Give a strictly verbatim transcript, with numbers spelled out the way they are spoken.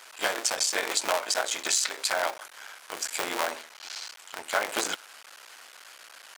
You haven't tested it, it's not, it's actually just slipped out of the keyway. Okay, because of the